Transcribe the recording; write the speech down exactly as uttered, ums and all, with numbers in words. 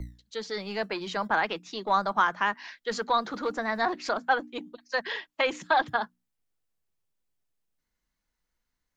就是一个北极熊把它给剃光的话，它就是光秃秃站在那的时候，它的皮肤是黑色的。